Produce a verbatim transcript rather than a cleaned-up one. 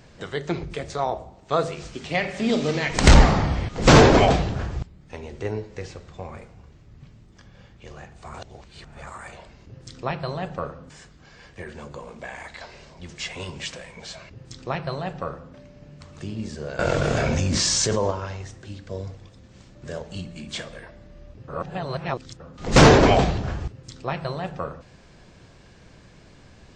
The victim gets all fuzzy. He can't feel the next. And you didn't disappoint. You let follow you die. Like a leper. There's no going back. You've changed things. Like a leper. These, uh, these civilized people, they'll eat each other. Like a leper.